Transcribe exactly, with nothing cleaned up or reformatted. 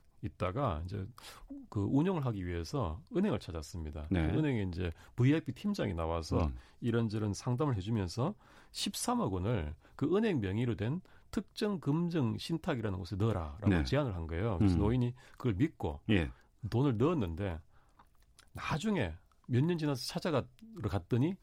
있다가 이제 그 운영을 하기 위해서 은행을 찾았습니다. 네. 은행에 이제 브이아이피 팀장이 나와서 음. 이런저런 상담을 해주면서 십삼억 원을 그 은행 명의로 된 특정 금정 신탁이라는 곳에 넣어라라고 네. 제안을 한 거예요. 그래서 음. 노인이 그걸 믿고 예. 돈을 넣었는데 나중에 몇 년 지나서 찾아가러 갔더니